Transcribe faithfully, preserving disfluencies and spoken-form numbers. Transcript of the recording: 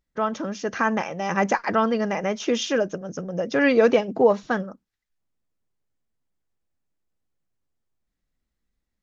装成是他奶奶，还假装那个奶奶去世了，怎么怎么的，就是有点过分了。